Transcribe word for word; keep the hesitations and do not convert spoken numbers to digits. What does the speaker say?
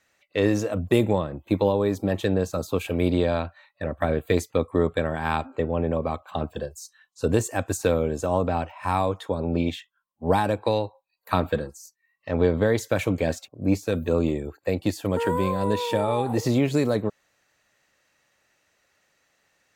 is a big one. People always mention this on social media, in our private Facebook group, in our app. They want to know about confidence. So this episode is all about how to unleash radical confidence. And we have a very special guest, Lisa Bilyeu. Thank you so much for being on the show. This is usually like